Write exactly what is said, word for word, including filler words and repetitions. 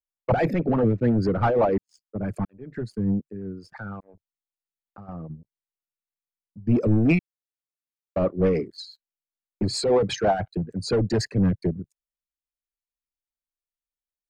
But I think one of the things it highlights that I find interesting is how um, the elite about race is so abstracted and so disconnected